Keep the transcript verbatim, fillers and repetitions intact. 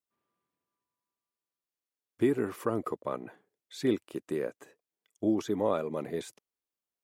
Peter Frankopan, Silkkitiet, uusi maailmanhistoria.